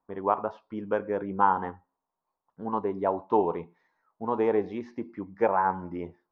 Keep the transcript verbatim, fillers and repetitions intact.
mi riguarda Spielberg rimane uno degli autori, uno dei registi più grandi